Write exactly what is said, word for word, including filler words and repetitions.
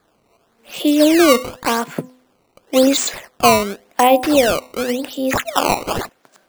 He looked up with an idea in his eyes.